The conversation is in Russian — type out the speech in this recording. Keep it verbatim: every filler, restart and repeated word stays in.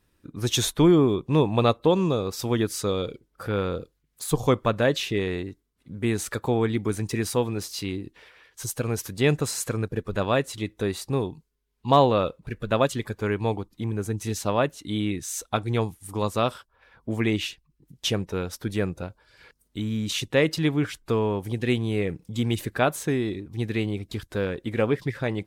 зачастую, ну, монотонно сводится к сухой подаче, без какого-либо заинтересованности со стороны студентов, со стороны преподавателей. То есть, ну, мало преподавателей, которые могут именно заинтересовать и с огнем в глазах увлечь чем-то студента. И считаете ли вы, что внедрение геймификации, внедрение каких-то игровых механик